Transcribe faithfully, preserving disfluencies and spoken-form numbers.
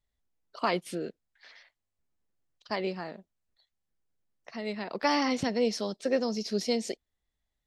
筷子，太厉害了，太厉害了！我刚才还想跟你说，这个东西出现是